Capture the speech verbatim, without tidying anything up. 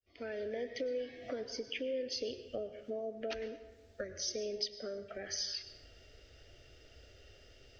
Parliamentary constituency of Holborn and Saint Pancras.